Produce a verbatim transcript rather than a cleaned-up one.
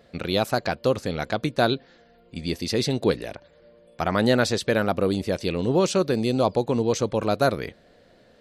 Riaza catorce en la capital y dieciséis en Cuéllar. Para mañana se espera en la provincia cielo nuboso, tendiendo a poco nuboso por la tarde.